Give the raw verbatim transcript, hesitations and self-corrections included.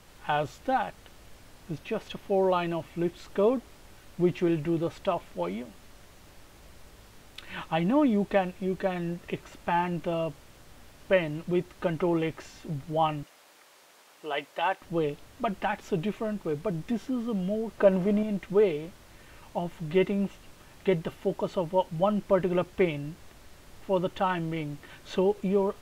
as that. It's just a four line of Lisp code which will do the stuff for you. I know you can you can expand the pen with control X one like that way, but that's a different way. But this is a more convenient way of getting get the focus of a, one particular pen for the time being. So your